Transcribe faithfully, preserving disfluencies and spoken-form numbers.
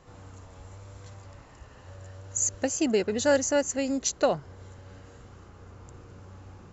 спасибо я побежала рисовать свои ничто